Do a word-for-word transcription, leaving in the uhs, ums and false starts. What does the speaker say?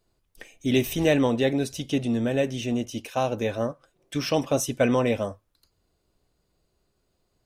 Il est finalement diagnostiqué d'une maladie génétique rare des reins, touchant principalement les reins.